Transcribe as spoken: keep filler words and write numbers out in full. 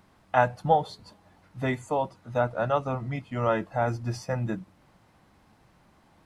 At most, they thought that another meteorite has descended.